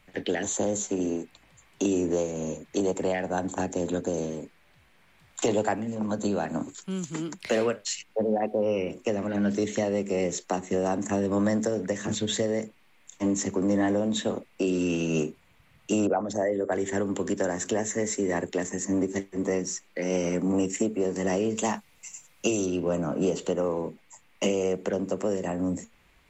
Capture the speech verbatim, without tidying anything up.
clases y, y, de, y de crear danza, que es lo que, que es lo que a mí me motiva, ¿no? Uh-huh. Pero bueno, sí, es verdad que, que damos la noticia de que Espacio Danza de momento deja su sede en Secundín Alonso y, y vamos a deslocalizar un poquito las clases y dar clases en diferentes eh, municipios de la isla y bueno, y espero eh, pronto poder anunciar